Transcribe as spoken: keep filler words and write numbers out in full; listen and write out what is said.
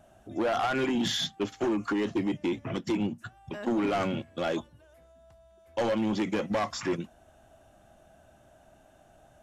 we unleash the full creativity. I think for too long, like our music get boxed in.